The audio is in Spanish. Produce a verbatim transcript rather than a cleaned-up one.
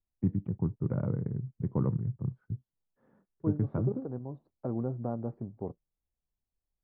típica cultura de, de Colombia. Entonces, creo Pues que nosotros salsa. tenemos algunas bandas importantes